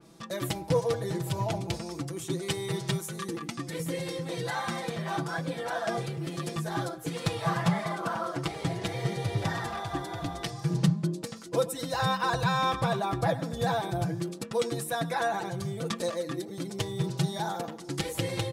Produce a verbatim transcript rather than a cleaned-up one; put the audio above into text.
ẹ̀fún kó lè fún ohun tó ṣe é jó sí. Bisimilahi Rahmani Rahim Saoty Arẹwà òdèrè yá. Ó ti yá alápàlà pẹ̀lú yàrá onísàkárà ni ó tẹ̀lé mi ní kíá.